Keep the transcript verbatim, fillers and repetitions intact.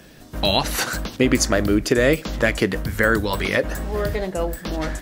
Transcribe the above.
off. Maybe it's my mood today. That could very well be it. We're gonna go more